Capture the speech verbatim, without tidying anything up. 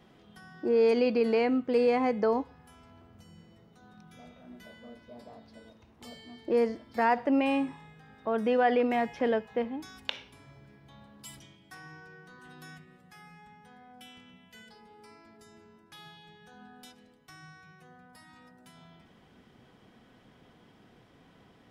ये LED lamp लिया है दो। ये रात में और दिवाली में अच्छे लगते हैं।